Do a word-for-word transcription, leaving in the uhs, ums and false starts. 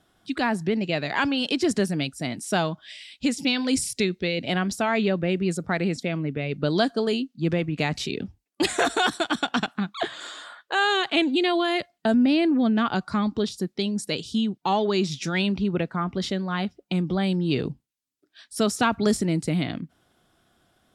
you guys been together? I mean, it just doesn't make sense. So his family's stupid. And I'm sorry your baby is a part of his family, babe. But luckily, your baby got you. Uh, and you know what? A man will not accomplish the things that he always dreamed he would accomplish in life and blame you. So stop listening to him.